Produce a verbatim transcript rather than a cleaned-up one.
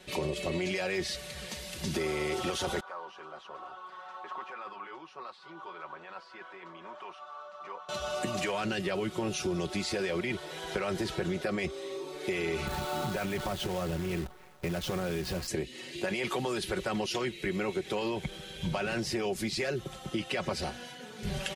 con los familiares de los afectados en la zona. Escuchen la W, son las cinco de la mañana, siete minutos. Yo, Joana, ya voy con su noticia de abrir, pero antes permítame eh, darle paso a Daniel en la zona de desastre. Daniel, ¿cómo despertamos hoy? Primero que todo, balance oficial y qué ha pasado.